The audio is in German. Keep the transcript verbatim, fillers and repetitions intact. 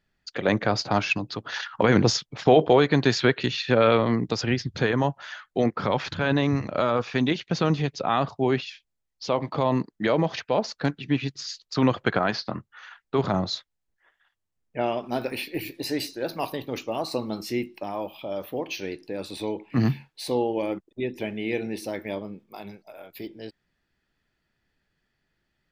Gelenk austauschen und so. Aber eben das Vorbeugende ist wirklich ähm, das Riesenthema. Und Krafttraining äh, finde ich persönlich jetzt auch, wo ich sagen kann, ja, macht Spaß, könnte ich mich jetzt zu noch begeistern. Durchaus. Ja, nein, ich, ich, es ist, das macht nicht nur Spaß, sondern man sieht auch äh, Fortschritte. Also so, Mhm. so äh, wir trainieren, ich sage, wir haben einen äh, Fitness